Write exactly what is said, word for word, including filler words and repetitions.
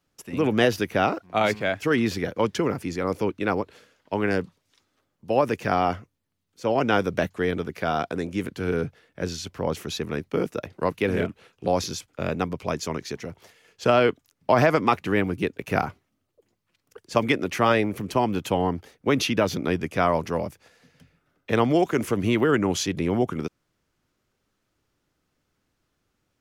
thing. A little Mazda car. Oh, okay. Three years ago, or two and a half years ago. And I thought, you know what, I'm going to buy the car so I know the background of the car and then give it to her as a surprise for her seventeenth birthday, right? Get her yeah. license, uh, number plates on, et cetera. So I haven't mucked around with getting the car. So I'm getting the train from time to time. When she doesn't need the car, I'll drive. And I'm walking from here. We're in North Sydney. I'm walking to the